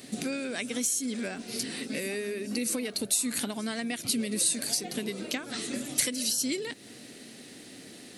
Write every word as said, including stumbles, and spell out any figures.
peu agressive. Euh, des fois, il y a trop de sucre. Alors, on a l'amertume et le sucre, c'est très délicat, très difficile.